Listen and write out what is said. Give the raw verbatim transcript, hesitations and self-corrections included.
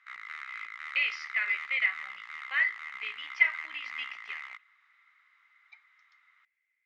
Es cabecera municipal de dicha jurisdicción.